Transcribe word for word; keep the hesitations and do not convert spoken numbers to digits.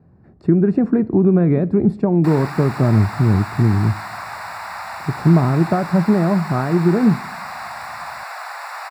지금 들으신 플릿 우드맥의 드림스 정도 어떨까 하는 생각이 드는군요. 참 마음이 따뜻하시네요. 아이들은